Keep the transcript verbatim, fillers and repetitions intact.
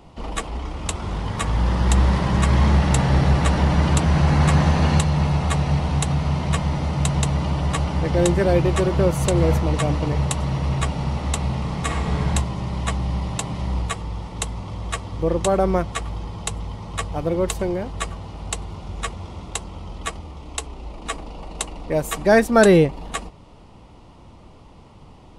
ఇక్కడ నుంచి రైట్ తిరిగితే వస్తాం గైస్ మన కంపెనీ. బుర్రపాడమ్మా అదరగొట్టంగా. ఎస్ గైస్ మరి